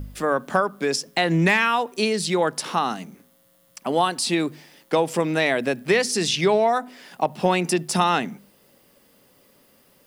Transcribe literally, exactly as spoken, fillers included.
for a purpose, and now is your time. I want to go from there, that this is your appointed time.